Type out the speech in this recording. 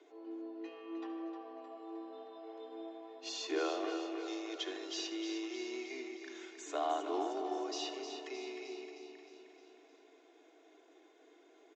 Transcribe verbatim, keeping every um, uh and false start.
像一阵细雨洒落心底，